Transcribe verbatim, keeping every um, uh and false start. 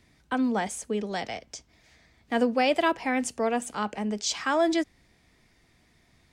unless we let it. Now, the way that our parents brought us up and the challenges